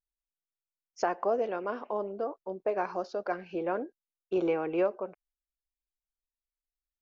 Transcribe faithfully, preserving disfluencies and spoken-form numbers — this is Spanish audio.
sacó de lo más hondo un pegajoso cangilón y le olió con